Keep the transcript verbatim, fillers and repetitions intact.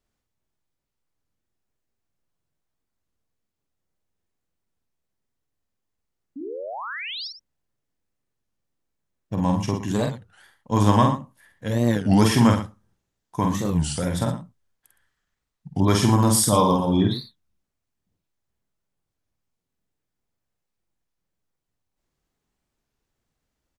Tamam, çok güzel. O zaman eee, ulaşımı konuşalım istersen. Ulaşımı nasıl sağlamalıyız?